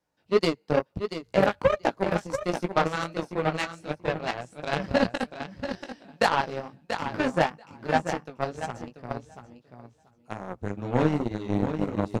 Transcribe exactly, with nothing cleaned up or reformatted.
Gli ho detto, gli ho detto e racconta come se stessi parlando con un extraterrestre. Dario, Dario, cos'è il grassetto balsamico? Ah, per noi, per il nostro